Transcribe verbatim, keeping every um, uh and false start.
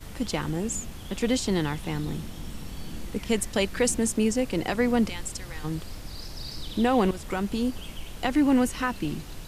Pajamas, a tradition in our family. The kids played Christmas music and everyone danced around. No one was grumpy. Everyone was happy,